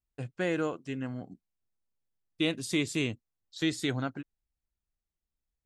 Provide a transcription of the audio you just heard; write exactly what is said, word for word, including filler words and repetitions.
Espero, tiene, mu- tiene, sí, sí, sí, sí, es una película.